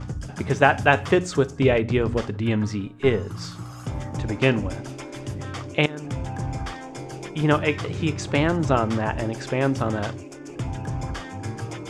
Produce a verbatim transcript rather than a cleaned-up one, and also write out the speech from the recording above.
because that, that fits with the idea of what the D M Z is to begin with. And, you know, it, he expands on that and expands on that